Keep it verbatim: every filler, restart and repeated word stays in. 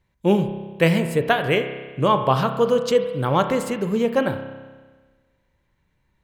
ᱩᱦ, ᱛᱮᱦᱮᱧ ᱥᱮᱛᱟᱜ ᱨᱮ ᱱᱚᱶᱟ ᱵᱟᱦᱟ ᱠᱚᱫᱚ ᱪᱮᱫ ᱱᱟᱣᱟᱛᱮ ᱥᱤᱫ ᱦᱩᱭ ᱟᱠᱟᱱᱟ ?